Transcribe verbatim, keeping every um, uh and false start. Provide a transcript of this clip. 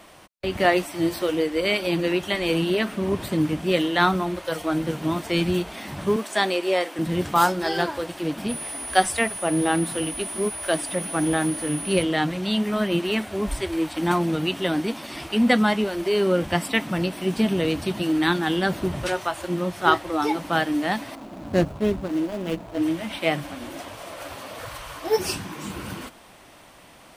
High காய்ஸ்ன்னு சொல்லுது. எங்கள் வீட்டில் நிறைய ஃப்ரூட்ஸ் இருந்தது, எல்லாம் நோம்பு திறக்க வந்துருக்கோம். சரி ஃப்ரூட்ஸ் தான் நிறையா இருக்குன்னு சொல்லி பால் நல்லா கொதிக்க வச்சு கஸ்டர்ட் பண்ணலான்னு சொல்லிட்டு ஃப்ரூட் கஸ்டர்ட் பண்ணலான்னு சொல்லிட்டு எல்லாமே. நீங்களும் நிறைய ஃப்ரூட்ஸ் இருந்துச்சுன்னா உங்கள் வீட்டில் வந்து இந்த மாதிரி வந்து ஒரு கஸ்டர்ட் பண்ணி ஃப்ரிட்ஜரில் வச்சுட்டிங்கன்னா நல்லா சூப்பராக பசங்களும் சாப்பிடுவாங்க. பாருங்கள், சப்ஸ்கிரைப் பண்ணுங்கள், லைக் பண்ணுங்கள், ஷேர் பண்ணுங்கள்.